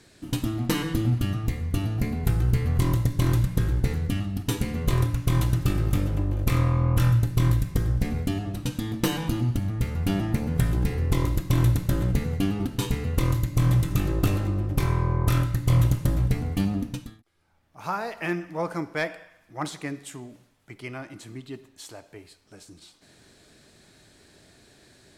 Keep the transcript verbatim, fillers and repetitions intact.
Hi and welcome back once again to beginner intermediate slab bass lessons.